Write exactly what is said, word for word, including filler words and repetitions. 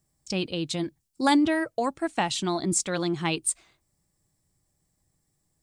estate agent, lender, or professional in Sterling Heights.